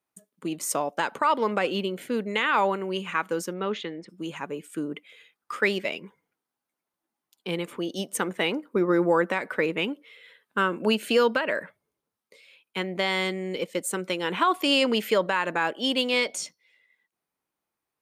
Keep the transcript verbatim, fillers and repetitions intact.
we've solved that problem by eating food now when we have those emotions. We have a food craving. And if we eat something, we reward that craving, um, we feel better. And then if it's something unhealthy and we feel bad about eating it,